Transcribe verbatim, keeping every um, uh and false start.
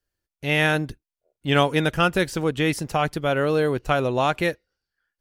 And, you know, in the context of what Jason talked about earlier with Tyler Lockett,